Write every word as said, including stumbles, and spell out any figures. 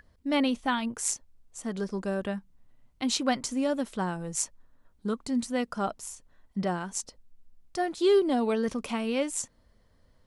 "Many thanks," said little Gerda, and she went to the other flowers, looked into their cups, and asked, "Don't you know where little Kay is?"